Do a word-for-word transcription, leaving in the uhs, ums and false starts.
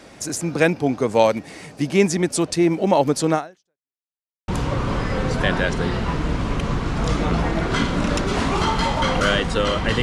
Es ist ein Brennpunkt geworden. Wie gehen Sie mit so Themen um, auch mit so einer Altstadt? It's fantastic. Right, so I think